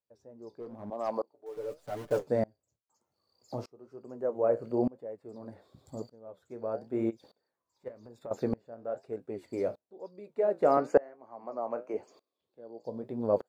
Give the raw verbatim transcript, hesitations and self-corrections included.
ऐसे हैं जो कि मोहम्मद आमद को बहुत ज़्यादा पसंद करते हैं। और शुरू शुरू में जब वाइफ धूम मचाई थी उन्होंने, और अपनी वापसी के बाद भी चैम्पियंस ट्रॉफी में शानदार खेल पेश किया। तो अभी क्या चांस है मोहम्मद आमद के, क्या वो कमेटी में वापस